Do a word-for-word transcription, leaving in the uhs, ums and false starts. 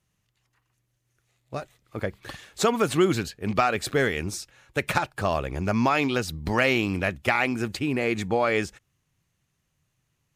What? Okay. Some of it's rooted in bad experience. The catcalling and the mindless braying that gangs of teenage boys